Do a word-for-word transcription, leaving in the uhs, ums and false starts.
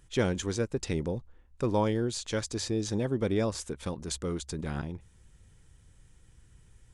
Judge was at the table, the lawyers, justices, and everybody else that felt disposed to dine.